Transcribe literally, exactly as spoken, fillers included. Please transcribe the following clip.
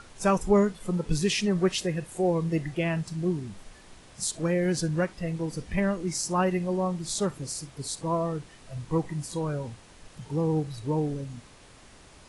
Southward, from the position in which they had formed, they began to move, the squares and rectangles apparently sliding along the surface of the scarred and broken soil, the globes rolling.